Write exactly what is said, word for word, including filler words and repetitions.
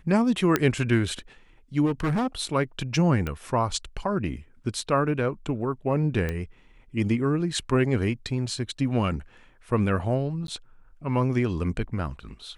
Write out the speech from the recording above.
Now that you are introduced, you will perhaps like to join a frost party that started out to work one day in the early spring of eighteen sixty-one from their homes among the Olympic Mountains.